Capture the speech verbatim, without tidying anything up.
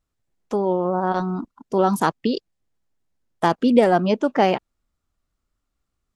tulang tulang sapi, tapi dalamnya tuh kayak